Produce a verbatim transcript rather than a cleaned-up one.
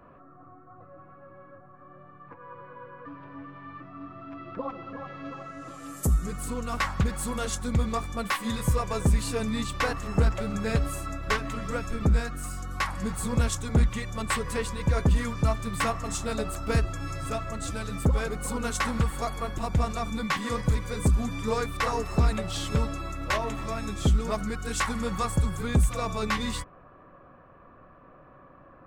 Mit so einer, mit so einer Stimme macht man vieles, aber sicher nicht Battle Rap im Netz. Battle Rap im Netz. Mit so einer Stimme geht man zur Technik A G und nach dem sagt man schnell ins Bett. Sagt man schnell ins Bett. Mit so einer Stimme fragt man Papa nach nem Bier und trinkt, wenn's gut läuft, auch einen Schluck. Auch einen Schluck. Mach mit der Stimme was du willst, aber nicht